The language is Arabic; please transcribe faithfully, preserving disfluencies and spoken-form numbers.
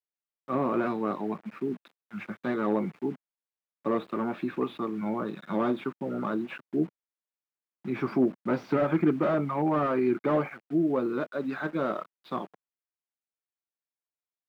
آه، لأ هو هو المفروض مش محتاج هو المفروض خلاص طالما في فرصة إن هو ي هو عايز يشوفهم وهُم عايزين يشوفوه، يشوفوه، بس بقى فكرة بقى إن هو يرجعوا يحبوه والّا لأ، دي حاجة صعبة.